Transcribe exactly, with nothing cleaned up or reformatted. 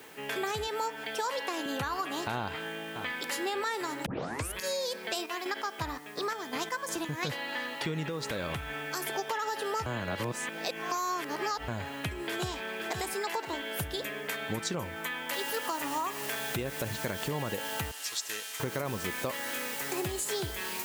来年も今日みたいに祝おうね。ああ、いちねんまえのあの好きって言われなかったら今はないかもしれない。急にどうしたよ。あそこから始まっああ、なるほど。えっとななねえ、私のこと好き？もちろん。いつから？出会った日から今日まで、そしてこれからもずっと。嬉しい。